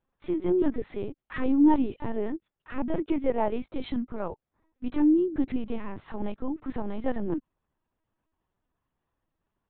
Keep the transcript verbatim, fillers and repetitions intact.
जेजों लोगोसे हायुङारि आरो हादोर गेजेरारि स्टेशनफोराव बिथांनि गोथै देहा सावनायखौ फोसावनाय जादोंमोन।